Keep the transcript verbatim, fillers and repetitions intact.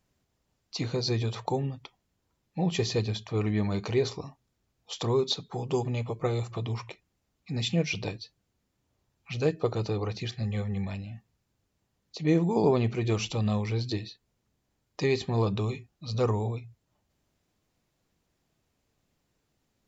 Тихо зайдет в комнату, молча сядет в твое любимое кресло, устроится поудобнее, поправив подушки, и начнет ждать. Ждать, пока ты обратишь на нее внимание. Тебе и в голову не придет, что она уже здесь. Ты ведь молодой, здоровый.